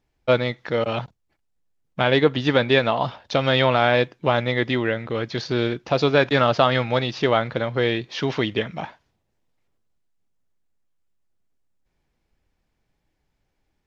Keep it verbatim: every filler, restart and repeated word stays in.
呃，那个买了一个笔记本电脑，专门用来玩那个《第五人格》，就是他说在电脑上用模拟器玩可能会舒服一点吧。